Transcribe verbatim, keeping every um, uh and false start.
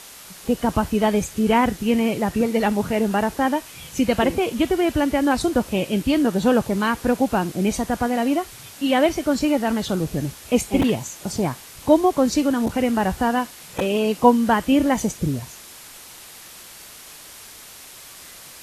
qué capacidad de estirar tiene la piel de la mujer embarazada. Si te parece, sí. yo te voy planteando asuntos que entiendo que son los que más preocupan en esa etapa de la vida y a ver si consigues darme soluciones. Estrías, o sea, ¿cómo consigue una mujer embarazada eh, combatir las estrías?